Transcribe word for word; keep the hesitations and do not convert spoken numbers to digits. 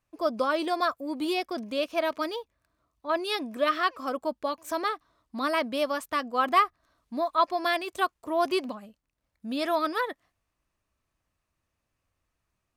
को दैलोमा उभिएको देखेर पनि अन्य ग्राहकहरूको पक्षमा मलाई बेवास्ता गर्दा म अपमानित र क्रोधित भएँ। मेरो अनुहार